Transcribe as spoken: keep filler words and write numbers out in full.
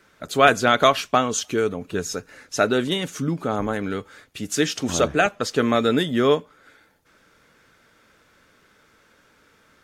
Tu vois, elle dit encore « je pense que », donc ça, ça devient flou quand même, là. Puis tu sais, je trouve ouais. ça plate parce qu'à un moment donné, il y a...